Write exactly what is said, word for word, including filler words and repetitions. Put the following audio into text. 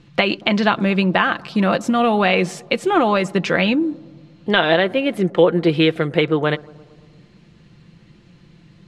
they ended up moving back. You know, it's not always it's not always the dream. No, and I think it's important to hear from people when it